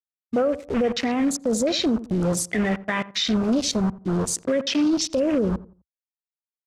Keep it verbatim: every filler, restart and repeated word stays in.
Both the transposition keys and the fractionation keys were changed daily.